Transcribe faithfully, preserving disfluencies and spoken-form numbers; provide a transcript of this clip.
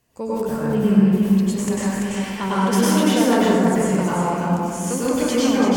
Koukám, a to jsou